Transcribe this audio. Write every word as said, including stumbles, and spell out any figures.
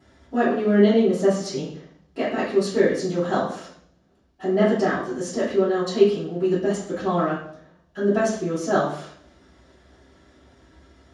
Right when you are in any necessity, get back your spirits and your health. And never doubt that the step you are now taking will be the best for Clara, and the best for yourself.